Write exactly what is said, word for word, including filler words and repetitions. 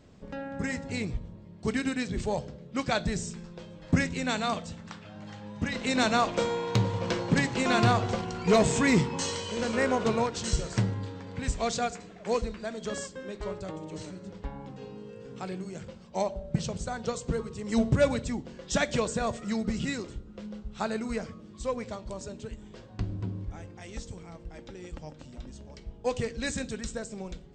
Breathe in. Could you do this before? Look at this. Breathe in and out. Breathe in and out. Breathe in and out. You're free. In the name of the Lord Jesus. Please, ushers, hold him. Let me just make contact with your feet. Hallelujah. Or Bishop Stan, just pray with him. He will pray with you. Check yourself. You will be healed. Hallelujah. So we can concentrate. I, I used to have, I play hockey and sport. Okay, listen to this testimony.